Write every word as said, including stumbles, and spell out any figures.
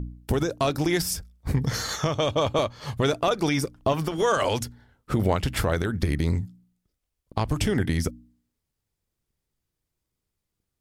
for the ugliest, for the uglies of the world who want to try their dating opportunities